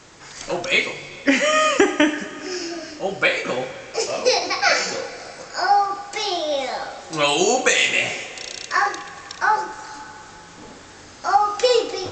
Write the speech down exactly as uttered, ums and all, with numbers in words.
Oh, bagel. Oh, bagel. Oh, bagel. Oh, bagel. Oh, baby.